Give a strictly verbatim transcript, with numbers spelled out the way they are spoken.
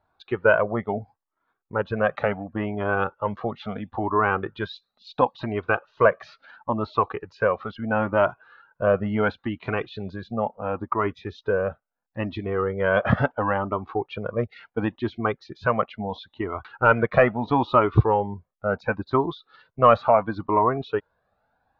Let's give that a wiggle. Imagine that cable being uh, unfortunately pulled around. It just stops any of that flex on the socket itself. As we know that uh, the U S B connections is not uh, the greatest uh, engineering uh, around, unfortunately, but it just makes it so much more secure. And the cable's also from uh, Tether Tools. Nice high visible orange, so